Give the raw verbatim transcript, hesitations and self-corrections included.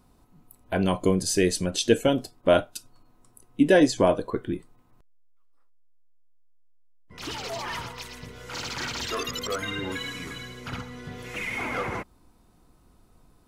I'm not going to say it's much different, but he dies rather quickly.